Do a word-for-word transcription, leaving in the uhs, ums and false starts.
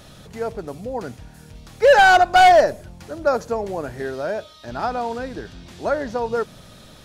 You up in the morning, get out of bed. Them ducks don't want to hear that, and I don't either. Larry's over there